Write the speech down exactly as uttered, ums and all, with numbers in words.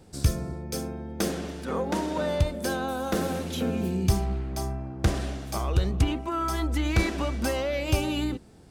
Throw away the key, falling deeper and deeper, babe.